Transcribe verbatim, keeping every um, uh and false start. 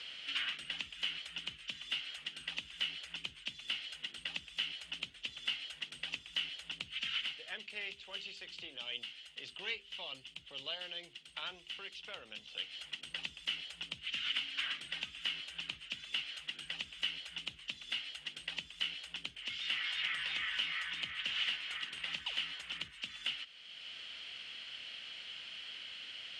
The M K twenty sixty-nine is great fun for learning and for experimenting.